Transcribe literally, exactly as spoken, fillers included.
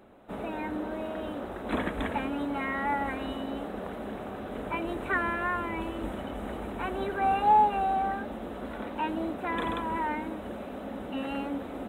family, any night, anytime, anywhere, anytime. And